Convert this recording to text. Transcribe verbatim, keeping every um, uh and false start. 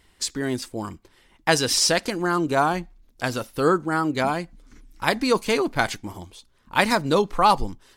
experience for him. As a second round guy, as a third round guy, I'd be okay with Patrick Mahomes. I'd have no problem